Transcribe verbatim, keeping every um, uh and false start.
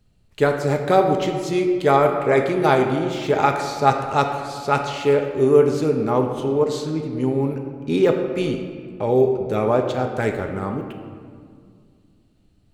کیٛاہ ژٕ ہیٚککھا وُچھِتھ زِ کیٛاہ ٹریکنگ آٮٔۍ ڈی شے، اکھ، ستھ، اکھ، ستھ، شے، أٹھ، زٕ، نو، ژور سۭتۍ میون ایی ایف پی او داواہ چھا طے کَرنہٕ آمُت؟